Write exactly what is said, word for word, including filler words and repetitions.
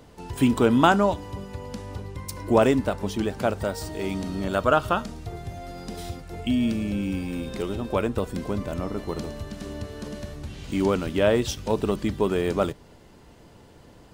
Finco en mano, cuarenta posibles cartas en, en la baraja. Y creo que son cuarenta o cincuenta, no recuerdo. Y bueno, ya es otro tipo de... Vale.